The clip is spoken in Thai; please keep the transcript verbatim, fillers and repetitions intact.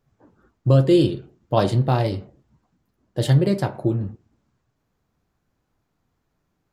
เบอร์ตี้ ปล่อยฉันไป แต่ฉันไม่ได้จับคุณ